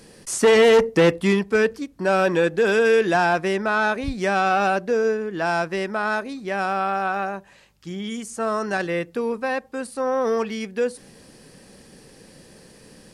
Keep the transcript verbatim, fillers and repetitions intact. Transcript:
C'était une petite nonne de l'Ave Maria, de l'Ave Maria, qui s'en allait au Vêpres son livre de...